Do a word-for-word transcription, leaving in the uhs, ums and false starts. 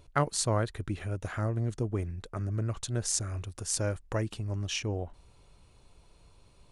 Outside could be heard the howling of the wind and the monotonous sound of the surf breaking on the shore.